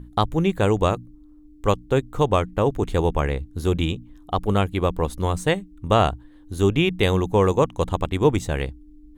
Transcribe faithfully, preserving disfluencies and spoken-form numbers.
আপুনি কাৰোবাক প্ৰত্যক্ষ বাৰ্তাও পঠিয়াব পাৰে যদি আপোনাৰ কিবা প্ৰশ্ন আছে বা যদি তেওঁলোকৰ লগত কথা পাতিব বিচাৰে।